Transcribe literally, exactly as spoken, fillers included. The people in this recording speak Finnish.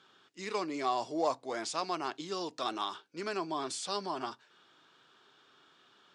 ironiaa huokuen samana iltana, nimenomaan samana